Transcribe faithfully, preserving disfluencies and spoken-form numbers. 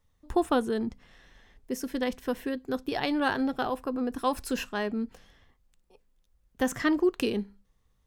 Puffer sind, bist du vielleicht verführt, noch die ein oder andere Aufgabe mit draufzuschreiben. Das kann gut gehen.